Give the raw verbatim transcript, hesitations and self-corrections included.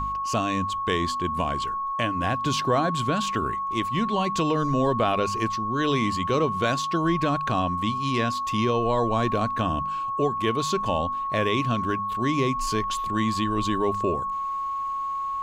science-based advisor. And that describes Vestory. If you'd like to learn more about us, it's really easy. Go to vestory dot com, V E S T O R Y dot com, or give us a call at eight hundred, three eight six, three zero zero four.